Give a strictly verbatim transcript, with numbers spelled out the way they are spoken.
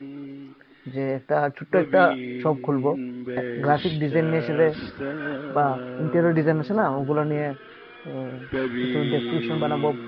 যে একটা ছোট্ট একটা শপ খুলবো, গ্রাফিক ডিজাইন নিয়ে এসে বা ইন্টেরিয়র ডিজাইন আছে না, ওগুলো নিয়ে ডেসক্রিপশন বানাবো,